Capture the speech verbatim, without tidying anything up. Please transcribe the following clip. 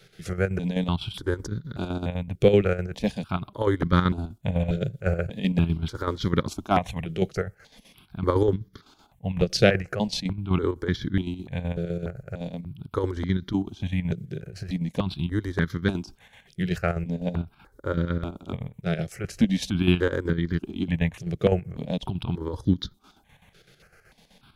die verwende Nederlandse studenten. Uh, de Polen en de Tsjechen gaan al jullie banen uh, uh, innemen. Ze gaan, ze worden advocaat, ze worden dokter. En waarom? Omdat zij die kans zien door de Europese Unie, uh, uh, komen ze hier naartoe. Ze zien, de, ze zien die kans en jullie zijn verwend. Jullie gaan uh, uh, uh, nou ja, flatstudie studeren en uh, jullie, jullie denken van we komen, het komt allemaal wel goed.